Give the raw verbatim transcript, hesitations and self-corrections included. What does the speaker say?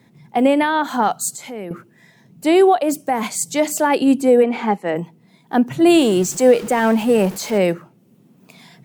And in our hearts too. Do what is best, just like you do in heaven. And please do it down here too.